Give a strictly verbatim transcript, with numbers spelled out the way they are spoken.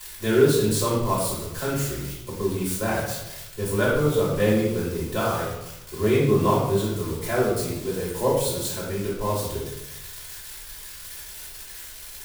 There is in some parts of the country a belief that if lepers are buried when they die, rain will not visit the locality where their corpses have been deposited.